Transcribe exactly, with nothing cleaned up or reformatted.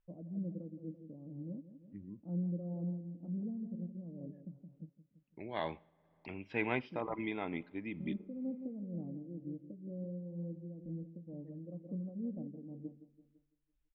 A giugno però di questo anno Mhm. andrò a Milano per la prima volta. Wow, non sei mai Sì. stata a Milano, Non incredibile. sono mai stata a Milano, vedi, ho proprio girato molto poco. Andrò con un'amica, andremo a vedere.